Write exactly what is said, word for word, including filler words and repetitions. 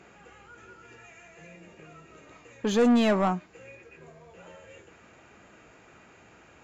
женева